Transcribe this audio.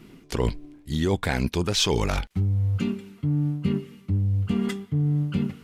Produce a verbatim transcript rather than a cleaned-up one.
Io canto da sola.